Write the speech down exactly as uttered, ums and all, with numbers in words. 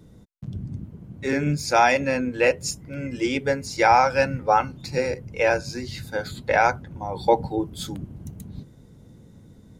In seinen letzten Lebensjahren wandte er sich verstärkt Marokko zu.